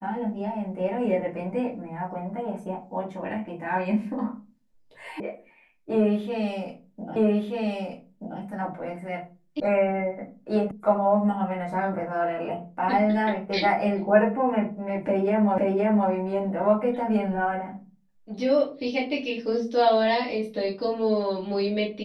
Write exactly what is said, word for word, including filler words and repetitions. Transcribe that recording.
Estaban los días enteros y de repente me daba cuenta y hacía ocho horas que estaba viendo. Y dije, y dije, no, esto no puede ser. Eh, y es como vos más o menos ya me empezó a doler la espalda, ¿viste? Ya el cuerpo me, me pedía, mo- pedía movimiento. ¿Vos qué estás viendo ahora? Yo, fíjate que justo ahora estoy como muy metida